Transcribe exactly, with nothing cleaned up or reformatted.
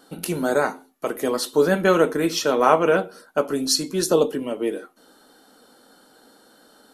En Guimerà, perquè les podem veure créixer a l'arbre a principis de la primavera.